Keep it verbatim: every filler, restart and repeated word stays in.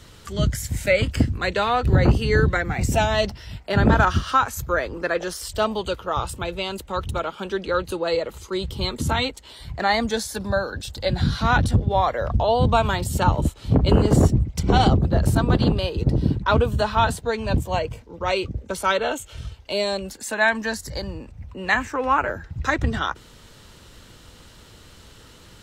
looks fake. My dog right here by my side, and I'm at a hot spring that I just stumbled across. My van's parked about a hundred yards away at a free campsite, and I am just submerged in hot water all by myself in this tub that somebody made out of the hot spring that's like right beside us. And so now I'm just in natural water, piping hot.